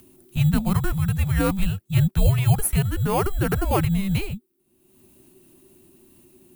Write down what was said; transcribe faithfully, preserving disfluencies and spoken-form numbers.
இந்த வருட விடுதி விழாவில் என் தோழியோடு சேர்ந்து நானும் நடனம் ஆடினேனே.